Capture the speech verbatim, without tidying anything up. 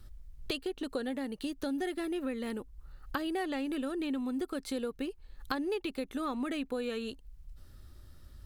టికెట్లు కొనడానికి తొందరగానే వెళ్ళాను, అయినా లైనులో నేను ముందుకొచ్చేలోపే అన్ని టికెట్లు అమ్ముడైపోయాయి.